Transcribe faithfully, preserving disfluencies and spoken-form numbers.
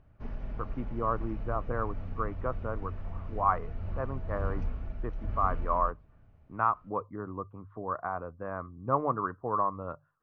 for P P R leagues out there, which is great. Gus Edwards, quiet. Seven carries, fifty-five yards. Not what you're looking for out of them. No one to report on the